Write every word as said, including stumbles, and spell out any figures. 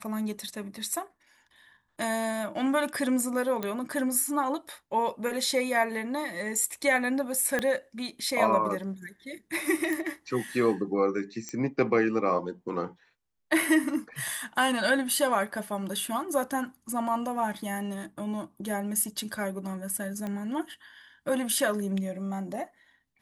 falan getirtebilirsem. Ee, onun böyle kırmızıları oluyor. Onun kırmızısını alıp o böyle şey yerlerine, e, stik yerlerinde böyle sarı bir şey Aa, alabilirim belki. çok iyi oldu bu arada. Kesinlikle bayılır Ahmet buna. Aynen öyle bir şey var kafamda şu an. Zaten zamanda var yani onu gelmesi için kargodan vesaire zaman var. Öyle bir şey alayım diyorum ben de.